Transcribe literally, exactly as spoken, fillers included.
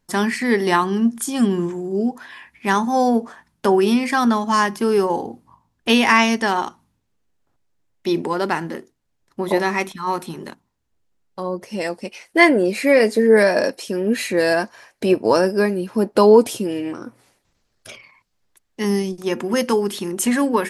像是梁静茹，然后抖音上的话就有 A I 的比伯的版本，我觉得还挺好听的。OK OK，那你是就是平时比伯的歌你会都听吗？嗯，也不会都听。其实我